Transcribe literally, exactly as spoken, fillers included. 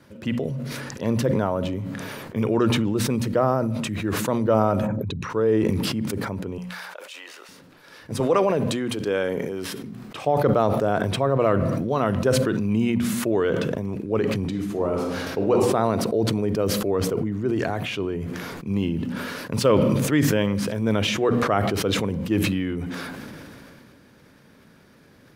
people and technology in order to listen to God, to hear from God, and to pray and keep the company of Jesus. And so what I want to do today is talk about that and talk about, our one, our desperate need for it and what it can do for us, but what silence ultimately does for us that we really actually need. And so three things, and then a short practice I just want to give you